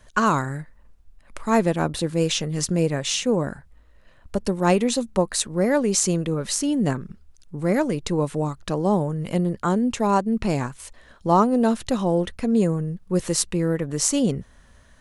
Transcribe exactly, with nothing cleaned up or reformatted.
Our private observation has made us sure, but the writers of books rarely seem to have seen them, rarely to have walked alone in an untrodden path long enough to hold commune with the spirit of the scene.